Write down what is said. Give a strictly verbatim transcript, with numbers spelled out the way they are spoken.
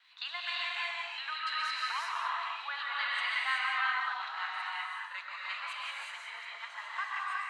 Lucho y su padre vuelven al centro a encontrarse, recogiendo sus pertenencias de las alpacas.